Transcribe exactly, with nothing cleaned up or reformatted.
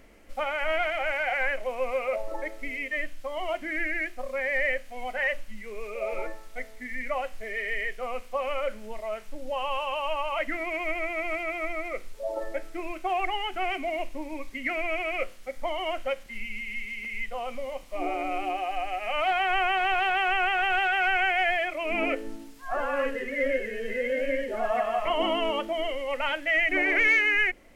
Qui descend du tréfonds des cieux, culotté de velours soyeux, tout au long de mon soupilleux, quand je plie de mon frère, alléluia, chantons l'alléluia.